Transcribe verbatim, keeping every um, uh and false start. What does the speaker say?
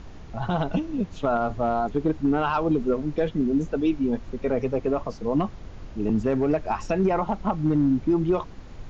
ف- ففكره ان انا احول لفودافون كاش من انستا باي دي فكره كده كده خسرانه، لان زي ما بقول لك احسن لي اروح اسحب من بي ام بي